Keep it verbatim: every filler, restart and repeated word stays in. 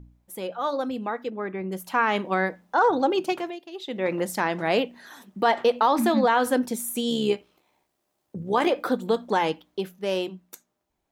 say, oh, let me market more during this time, or, oh, let me take a vacation during this time, right? But it also mm-hmm. allows them to see what it could look like if they